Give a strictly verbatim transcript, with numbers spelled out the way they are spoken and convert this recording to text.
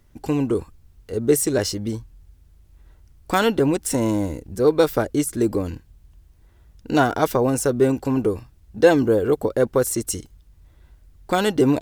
kumdo ebesi la shibi kwanu de mutin de obefa East Legon na afa wansa ben kumdo dembre roko Airport City kwanu de mu